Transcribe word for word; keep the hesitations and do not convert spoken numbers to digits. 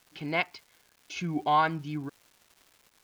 connect to on the